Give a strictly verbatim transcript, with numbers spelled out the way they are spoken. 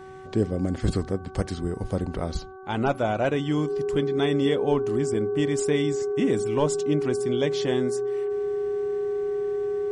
whatever manifestos that the parties were offering to us. Another Harare youth, twenty-nine-year-old Reason Piri, says he has lost interest in elections